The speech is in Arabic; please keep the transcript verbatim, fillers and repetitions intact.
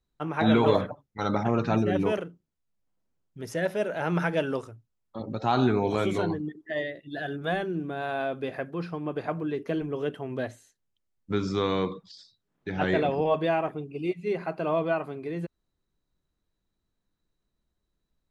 اهم حاجه اللغه. اللغة. أنا بحاول أتعلم اللغة. مسافر. مسافر اهم حاجه اللغه. أه، بتعلم والله وخصوصا ان اللغة. ال- الالمان ما بيحبوش، هم بيحبوا اللي يتكلم لغتهم بس. بالظبط. دي حتى لو حقيقة. هو بيعرف انجليزي حتى لو هو بيعرف انجليزي